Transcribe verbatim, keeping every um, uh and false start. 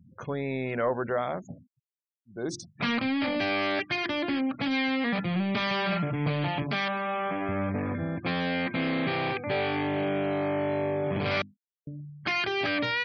clean overdrive, boost.